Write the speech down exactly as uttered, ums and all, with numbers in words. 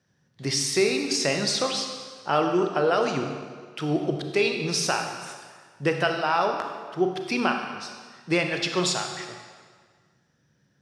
The same sensors allow you to obtain insights that allow to optimize the energy consumption.